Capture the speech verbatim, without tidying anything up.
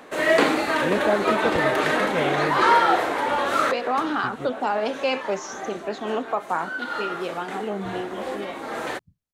Pero ajá, tú sabes que pues siempre son los papás los que llevan a los niños.